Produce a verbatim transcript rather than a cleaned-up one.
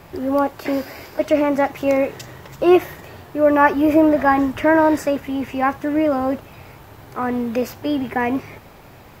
you want to put your hands up here. If you are not using the gun, turn on safety if you have to reload on this B B gun.